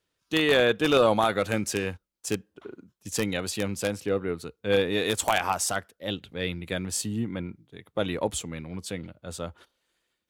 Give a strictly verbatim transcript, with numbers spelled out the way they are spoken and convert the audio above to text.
det, det leder jo meget godt hen til, til de ting, jeg vil sige om den sanselige oplevelse. Jeg, jeg tror, jeg har sagt alt, hvad jeg egentlig gerne vil sige, men jeg kan bare lige opsummere nogle af tingene. Altså,